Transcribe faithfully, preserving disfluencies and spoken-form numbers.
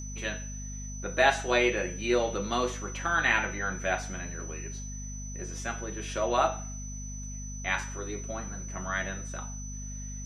the best way to yield the most return out of your investment in your leads is to simply just show up, ask for the appointment, come right in and sell.